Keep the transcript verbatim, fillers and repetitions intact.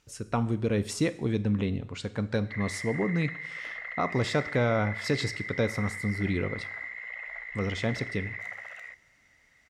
Там выбирай все уведомления, потому что контент у нас свободный, а площадка всячески пытается нас цензурировать. Возвращаемся к теме.